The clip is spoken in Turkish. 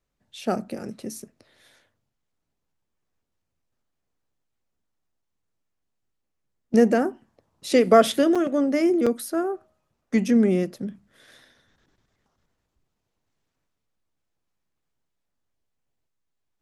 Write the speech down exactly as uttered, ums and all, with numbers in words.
Şak yani kesin. Neden? Şey başlığı mı uygun değil yoksa gücü mü yetmi?